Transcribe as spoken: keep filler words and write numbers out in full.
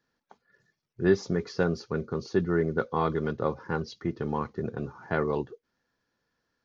This makes sense when considering the argument of Hans Peter Martin and Harold.